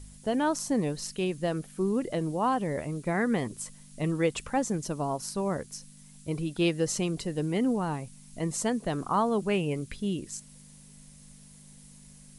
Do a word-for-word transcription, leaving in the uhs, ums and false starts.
Then Alcinous gave them food and water and garments and rich presents of all sorts. And he gave the same to the Minuai, and sent them all away in peace.